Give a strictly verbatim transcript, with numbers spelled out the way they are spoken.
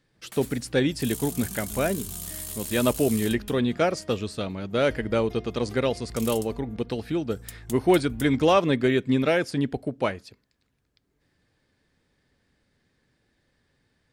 что представители крупных компаний, вот я напомню, Electronic Arts та же самая, да, когда вот этот разгорался скандал вокруг Battlefield, выходит, блин, главный, говорит, не нравится, не покупайте.